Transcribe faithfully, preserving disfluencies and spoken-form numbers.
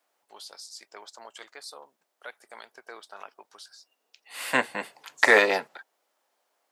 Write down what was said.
pupusas. Si te gusta mucho el queso, prácticamente te gustan las pupusas. Qué bien.